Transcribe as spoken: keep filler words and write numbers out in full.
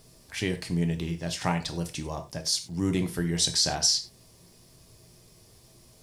Create a community that's trying to lift you up, that's rooting for your success.